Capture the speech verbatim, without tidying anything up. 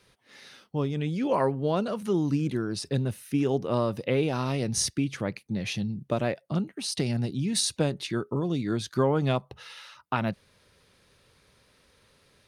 Well, you know, you are one of the leaders in the field of A I and speech recognition, but I understand that you spent your early years growing up on a